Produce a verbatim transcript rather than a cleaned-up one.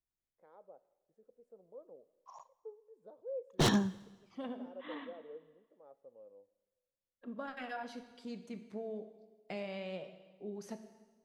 acaba, e você fica pensando, mano, que filme bizarro é esse? Cara, tá ligado? É muito massa, mano. Bom, eu acho que, tipo, é, o